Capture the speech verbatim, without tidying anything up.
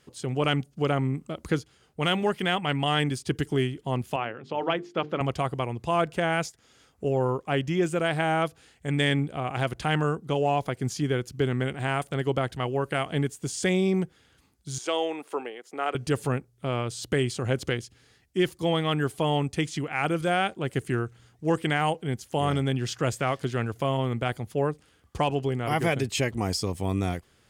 And what I'm, what I'm, uh, because when I'm working out, my mind is typically on fire. And so I'll write stuff that I'm going to talk about on the podcast or ideas that I have. And then uh, I have a timer go off. I can see that it's been a minute and a half. Then I go back to my workout, and it's the same zone for me. It's not a different uh, space or headspace. If going on your phone takes you out of that, like if you're working out and it's fun, yeah. and then you're stressed out because you're on your phone and back and forth, probably not. I've had thing. to check myself on that.